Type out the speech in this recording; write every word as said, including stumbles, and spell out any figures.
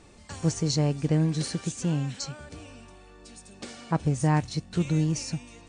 Você já é grande o suficiente. Apesar de tudo isso,